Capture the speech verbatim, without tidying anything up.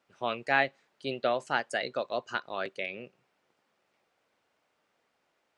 行街見到發仔哥哥拍外景